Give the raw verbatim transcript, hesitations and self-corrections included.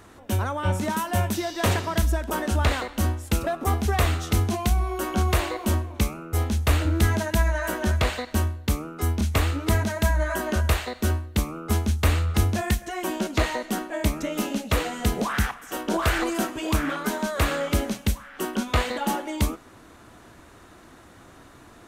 And I want to see all the children check out themselves on this one now. Step up French. Na na na na na. Na na na na na. Earth angel, earth angel. What? Will you be mine, my darling?